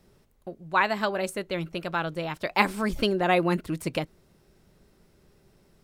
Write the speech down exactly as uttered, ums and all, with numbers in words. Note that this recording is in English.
why the hell would I sit there and think about a day after everything that I went through to get